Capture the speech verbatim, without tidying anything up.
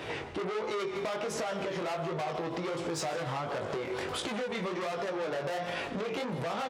कि वो एक पाकिस्तान के खिलाफ जो बात होती है उस पर सारे हाँ करते हैं, उसकी जो भी वजूहत है वो अलग है, लेकिन वहां